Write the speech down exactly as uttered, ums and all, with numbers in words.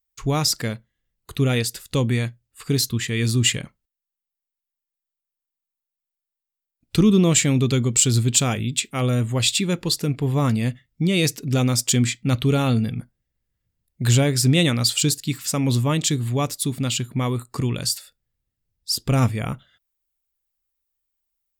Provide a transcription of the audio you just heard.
łaskę, która jest w Tobie w Chrystusie Jezusie. Trudno się do tego przyzwyczaić, ale właściwe postępowanie nie jest dla nas czymś naturalnym. Grzech zmienia nas wszystkich w samozwańczych władców naszych małych królestw. Sprawia,